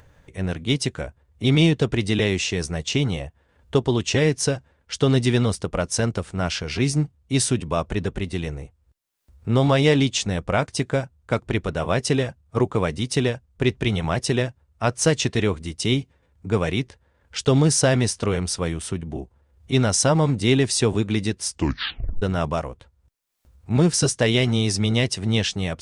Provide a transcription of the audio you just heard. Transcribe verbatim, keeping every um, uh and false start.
энергетика имеют определяющее значение, то получается, что на девяносто процентов наша жизнь и судьба предопределены. Но моя личная практика, как преподавателя, руководителя, предпринимателя, отца четырех детей, говорит, что мы сами строим свою судьбу, и на самом деле все выглядит точно да наоборот. Мы в состоянии изменять внешние обстоятельства,